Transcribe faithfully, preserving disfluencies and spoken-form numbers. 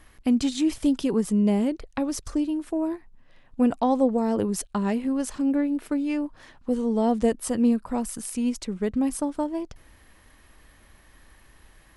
And did you think it was Ned I was pleading for, when all the while it was I who was hungering for you, with a love that sent me across the seas to rid myself of it?